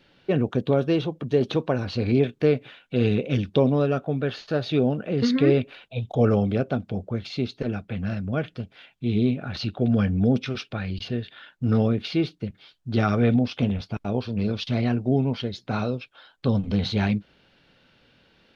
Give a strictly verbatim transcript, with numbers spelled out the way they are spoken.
En lo que tú has de eso, de hecho, para seguirte eh, el tono de la conversación, es Ujú. que en Colombia tampoco existe la pena de muerte y así como en muchos países no existe. Ya vemos que en Estados Unidos sí hay algunos estados donde se ha